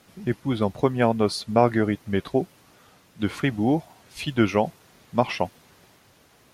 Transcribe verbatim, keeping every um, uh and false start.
Épouse en premières noces Marguerite Métraux, de Fribourg, fille de Jean, marchand.